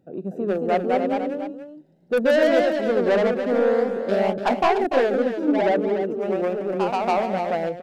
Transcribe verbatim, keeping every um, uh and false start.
You can see the red lettering. The various red letters, and I find that they're really red letters to work with this column play.